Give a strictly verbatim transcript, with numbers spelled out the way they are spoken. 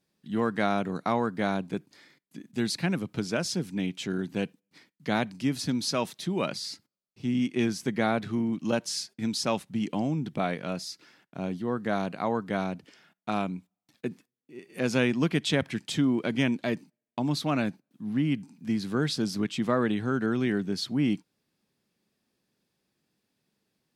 your God or our God, that th- there's kind of a possessive nature that God gives himself to us. He is the God who lets himself be owned by us, uh, your God, our God. Um, as I look at chapter two, again, I almost want to read these verses, which you've already heard earlier this week.